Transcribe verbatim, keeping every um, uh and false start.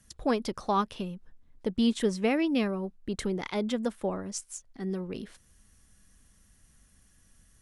point to Claw Cape, the beach was very narrow between the edge of the forests and the reef.